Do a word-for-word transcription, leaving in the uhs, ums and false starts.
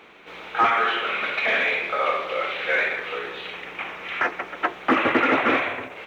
Congressman McKinney of uh, Connecticut, please.